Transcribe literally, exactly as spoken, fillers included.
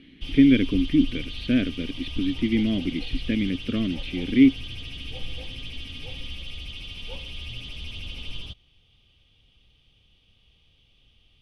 Vendere computer, server, dispositivi mobili, sistemi elettronici, ri...